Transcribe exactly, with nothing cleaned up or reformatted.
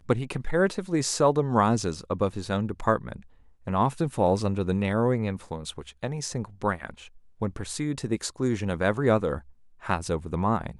but he comparatively seldom rises above his own department and often falls under the narrowing influence which any single branch, when pursued to the exclusion of every other, has over the mind.